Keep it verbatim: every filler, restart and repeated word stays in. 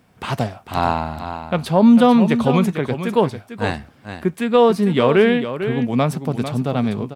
받아요. 아. 그럼 점점, 점점 이제 검은 색깔이 뜨거워져요. 뜨거워져요. 네. 네. 그 뜨거워진 열을 결국 모난사파한테 전달하면